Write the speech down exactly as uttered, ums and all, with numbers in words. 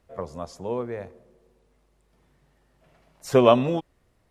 празднословие, целомудрие,